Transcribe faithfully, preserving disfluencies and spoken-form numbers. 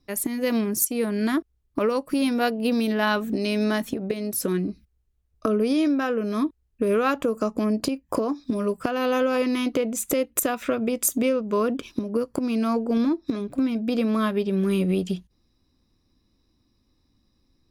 yasenze mu nsi yonna olw'okuyimba Gimme Love ne Matthew Benson. Oluyimba luno lwe lwatuuka ku ntikko mu lukalala lwa United States Afrobeats Billboard mu gw'ekkumi n'ogumu mu nkumi bbiri mu abiri mu ebiri.